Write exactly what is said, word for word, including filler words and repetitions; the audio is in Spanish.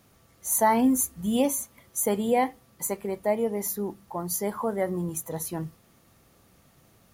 Sáenz-Díez sería secretario de su consejo de administración.